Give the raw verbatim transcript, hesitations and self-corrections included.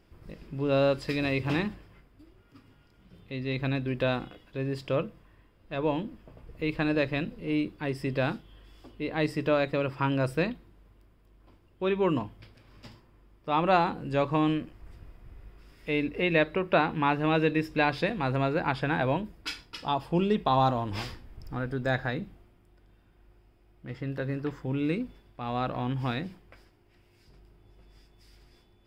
বোঝা যাচ্ছে কিনা এখানে এই যে এখানে দুইটা রেজিস্টার এবং এইখানে দেখেন এই আইসিটা এই আইসিটাও একেবারে ফাঙ্গাসে পরিপূর্ণ। তো আমরা যখন এই এই ল্যাপটপটা মাঝে মাঝে ডিসপ্লে আসে, মাঝে মাঝে আসে না এবং ফুললি পাওয়ার অন হয়। আমরা একটু দেখাই, মেশিনটা কিন্তু ফুললি পাওয়ার অন হয়।